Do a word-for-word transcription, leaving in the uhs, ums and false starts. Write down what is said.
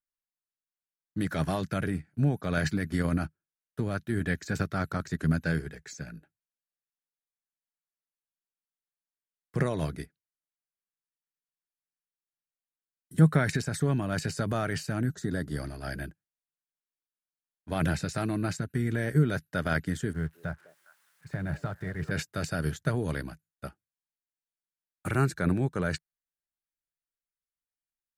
Mika Valtari, Muukalaislegioona, tuhatyhdeksänsataakaksikymmentäyhdeksän. Prologi. Jokaisessa suomalaisessa baarissa on yksi legionalainen. Vanhassa sanonnassa piilee yllättävääkin syvyyttä, sen satiirisesta sävystä huolimatta. Ranskan muukalais